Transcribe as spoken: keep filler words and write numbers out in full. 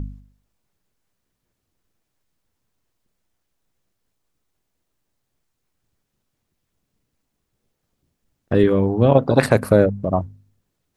ايوه، وهو تاريخها كفايه بصراحه.